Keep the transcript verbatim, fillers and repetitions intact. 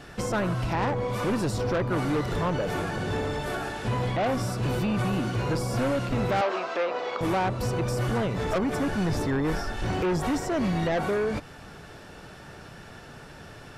Sign Cat? What is a striker wheeled combat vehicle? S V B, the Silicon Valley Bank collapse explained. Are we taking this serious? Is this another